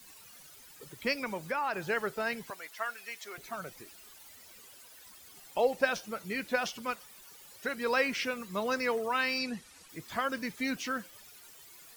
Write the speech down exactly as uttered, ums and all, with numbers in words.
But the kingdom of God is everything from eternity to eternity. Old Testament, New Testament, tribulation, millennial reign, eternity future.